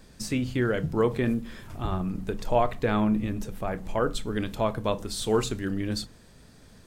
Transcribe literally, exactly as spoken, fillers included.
See here, I've broken um, the talk down into five parts. We're going to talk about the source of your municipal